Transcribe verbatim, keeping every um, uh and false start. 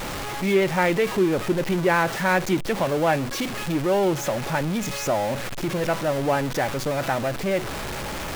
วี เอ ไทยได้คุยกับคุณอภิญญาทาจิตเจ้าของรางวัล Chip Hero สองพันยี่สิบสองที่เพิ่งได้รับรางวัลจากกระทรวงการต่างประเทศ